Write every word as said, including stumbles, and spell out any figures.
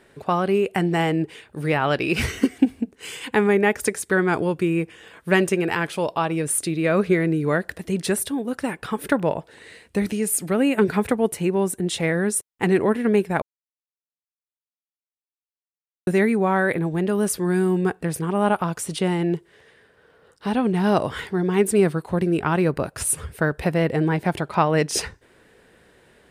quality and then reality. And my next experiment will be renting an actual audio studio here in New York, but they just don't look that comfortable. They're these really uncomfortable tables and chairs. And in order to make that, so there you are in a windowless room. There's not a lot of oxygen. I don't know. It reminds me of recording the audiobooks for Pivot and Life After College.